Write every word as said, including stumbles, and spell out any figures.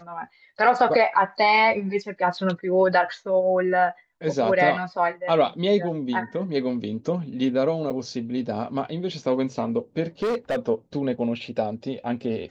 secondo me. Però so che a te invece piacciono più Dark Soul, oppure, non Esatto. so, Elden Allora, mi hai Ring. Eh. convinto, mi hai convinto, gli darò una possibilità, ma invece stavo pensando, perché, tanto tu ne conosci tanti, anche